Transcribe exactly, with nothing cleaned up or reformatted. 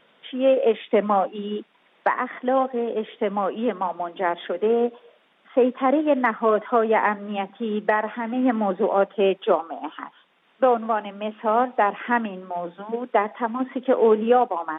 اجتماعی و اخلاق اجتماعی ما منجر شده، سیطره نهادهای امنیتی بر همه موضوعات جامعه هست. به عنوان مثال در همین موضوع در تماسی که اولیا با من